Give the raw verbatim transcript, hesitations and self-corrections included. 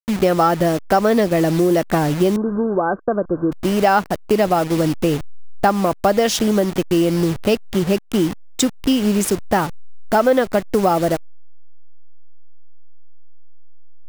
ಸಾಮಾನ್ಯವಾದ ಕವನಗಳ ಮೂಲಕ ಎಂದಿಗೂ ವಾಸ್ತವತೆಗೆ ತೀರಾ ಹತ್ತಿರವಾಗುವಂತೆ ತಮ್ಮ ಪದ ಶ್ರೀಮಂತಿಕೆಯನ್ನು ಹೆಕ್ಕಿ ಹೆಕ್ಕಿ ಚುಕ್ಕಿ ಇರಿಸುತ್ತಾ ಕವನ ಕಟ್ಟುವ ಅವರ